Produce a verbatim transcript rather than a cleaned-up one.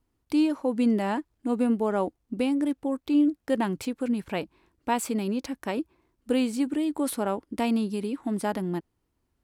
T हबिन्दआ नभेम्बराव bank रिपर्टिं गोनांथिफोरनिफ्राय बासिनायनि थाखाय ब्रैजिब्रै गसराव दायनिगिरि हमजादोंमोन।